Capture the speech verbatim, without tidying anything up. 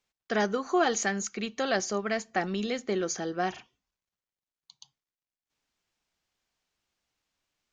Tradujo al sánscrito las obras tamiles de los Alvar.